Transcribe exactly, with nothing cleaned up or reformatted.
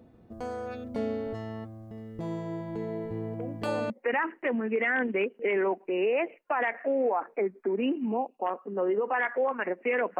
Contraste muy grande de lo que es para Cuba el turismo. Cuando digo para Cuba me refiero